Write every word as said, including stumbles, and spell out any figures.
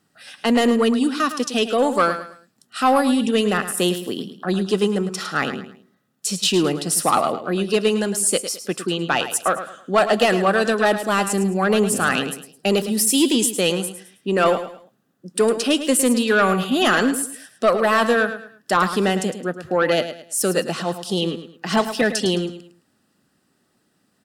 And then when you have to take over, how are you doing that safely? Are you giving them time to chew and to swallow? Are you giving them sips between bites? Or what, again, what are the red flags and warning signs? And if you see these things, you know, don't take this into your own hands, but rather document it, report it, so that the health team, healthcare team